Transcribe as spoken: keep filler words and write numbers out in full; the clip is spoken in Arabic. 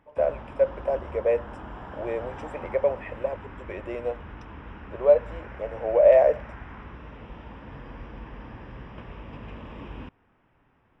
بتاع الكتاب بتاع الإجابات ونشوف الإجابة ونحلها كله بإيدينا. دلوقتي يعني هو قاعد